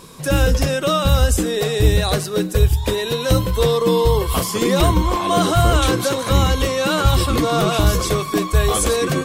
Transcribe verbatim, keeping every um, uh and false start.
تاج راسي عزوتي في كل الظروف، يما هذا الغالي يا احمد شوف تيسر